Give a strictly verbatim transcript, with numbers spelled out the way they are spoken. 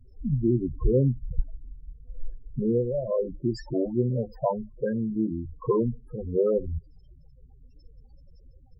gulklump. Jeg var ute i skogen og fant en gulklump på møl.